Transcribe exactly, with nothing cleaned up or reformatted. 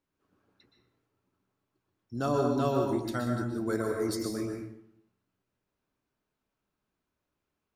No, no, returned the widow hastily.